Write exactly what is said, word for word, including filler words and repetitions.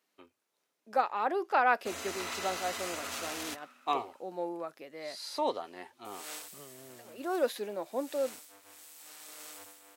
があるから結局一番最初のが一番いいなって思うわけで、うん、そうだね、うん、いろいろするの本当